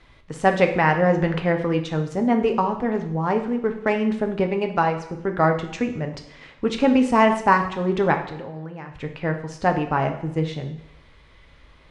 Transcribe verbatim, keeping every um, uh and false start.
The subject matter has been carefully chosen, and the author has wisely refrained from giving advice with regard to treatment, which can be satisfactorily directed only after careful study by a physician.